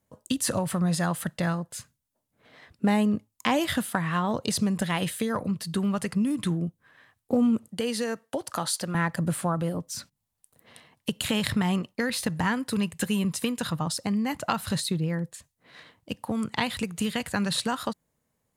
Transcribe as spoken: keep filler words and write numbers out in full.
iets over mezelf vertelt. Mijn eigen verhaal is mijn drijfveer om te doen wat ik nu doe. Om deze podcast te maken bijvoorbeeld. Ik kreeg mijn eerste baan toen ik drieëntwintig was en net afgestudeerd. Ik kon eigenlijk direct aan de slag als